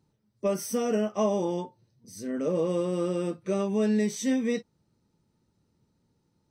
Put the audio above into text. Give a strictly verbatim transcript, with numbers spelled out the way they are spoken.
پسر او زړه کول شوی